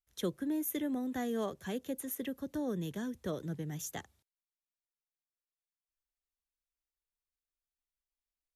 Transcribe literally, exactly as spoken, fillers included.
直面する問題を解決することを願うと述べました。